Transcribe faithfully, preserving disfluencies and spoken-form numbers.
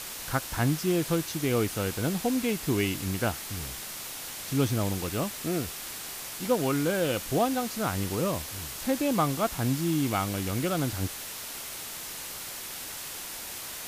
각 단지에 설치되어 있어야 되는 홈게이트웨이입니다. 음. 질럿이 나오는 거죠. 음. 이건 원래 보안 장치는 아니고요. 음. 세대망과 단지망을 연결하는 장치.